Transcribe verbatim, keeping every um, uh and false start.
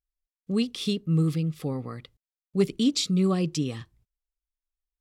We keep moving forward with each new idea.